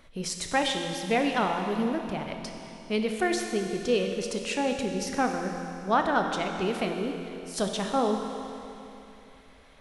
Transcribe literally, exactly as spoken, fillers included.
His expression was very odd when he looked at it, and the first thing he did was to try to discover what object, if any, such a hole